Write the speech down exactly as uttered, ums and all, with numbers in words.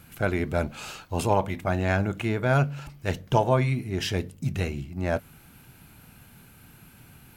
felében az alapítvány elnökével, egy tavalyi és egy idei nyert.